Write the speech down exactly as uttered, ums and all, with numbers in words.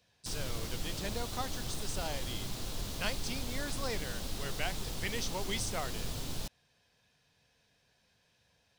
Episode of Nintendo Cartridge Society. nineteen years later, we're back to finish what we started.